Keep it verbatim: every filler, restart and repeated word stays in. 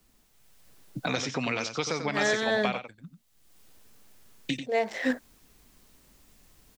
Algo así como las cosas buenas se Ah, comparten, ¿no? Y claro.